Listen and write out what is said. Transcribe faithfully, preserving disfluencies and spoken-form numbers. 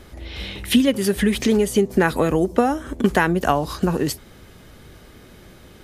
Viele dieser Flüchtlinge sind nach Europa und damit auch nach Österreich.